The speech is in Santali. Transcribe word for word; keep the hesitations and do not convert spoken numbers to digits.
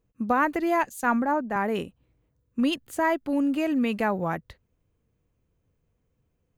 ᱵᱟᱸᱫᱽ ᱨᱮᱭᱟᱜ ᱥᱟᱢᱲᱟᱣ ᱫᱟᱲᱮ ᱢᱤᱛᱥᱟᱭ ᱯᱩᱱᱜᱮᱞ ᱢᱮᱜᱟᱳᱣᱟᱴ᱾